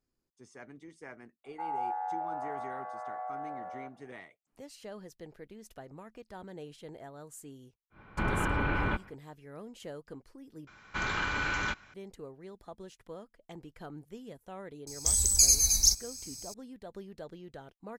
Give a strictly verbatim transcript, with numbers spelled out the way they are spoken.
to seven two seven, eight eight eight, two one zero zero to start funding your dream today. This show has been produced by Market Domination, L L C. To discover how you can have your own show completely into a real published book and become the authority in your marketplace, go to w w w dot market